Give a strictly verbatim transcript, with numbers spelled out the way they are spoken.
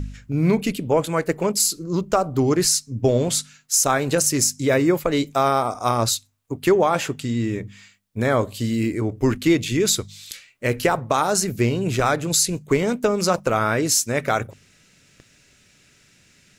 No kickbox, no Muay Thai, quantos lutadores bons saem de Assis? E aí eu falei, a, a, o que eu acho que, né, o, que, o porquê disso é que a base vem já de uns cinquenta anos atrás, né, cara?